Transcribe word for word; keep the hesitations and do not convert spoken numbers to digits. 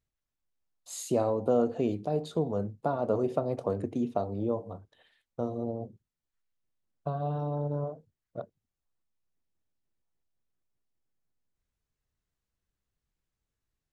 小的可以带出门，大的会放在同一个地方用嘛？嗯、它